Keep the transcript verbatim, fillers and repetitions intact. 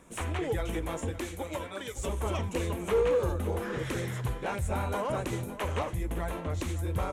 The girl them a say them gonna play some fun. Dance all at a thing. Have your brand machines them a